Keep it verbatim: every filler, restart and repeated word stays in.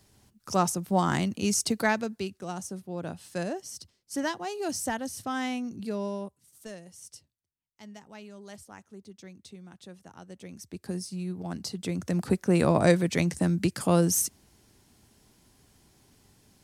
glass of wine is to grab a big glass of water first. So that way you're satisfying your thirst, and that way you're less likely to drink too much of the other drinks because you want to drink them quickly or overdrink them because